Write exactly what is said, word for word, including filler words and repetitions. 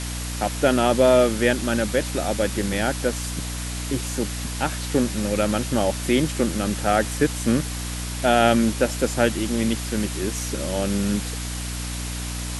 Habe dann aber während meiner Bachelorarbeit gemerkt, dass ich so acht Stunden oder manchmal auch zehn Stunden am Tag sitzen, ähm, dass das halt irgendwie nichts für mich ist. Und